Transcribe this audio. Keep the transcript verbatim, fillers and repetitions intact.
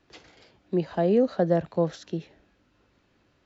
михаил ходорковский